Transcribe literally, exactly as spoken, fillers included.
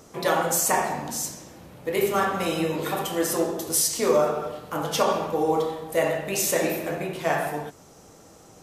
done in seconds. But if, like me, you'll have to resort to the skewer and the chopping board, then be safe and be careful.